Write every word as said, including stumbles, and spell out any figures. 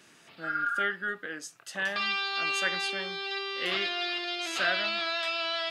And then the third group is ten on the second string, eight, seven,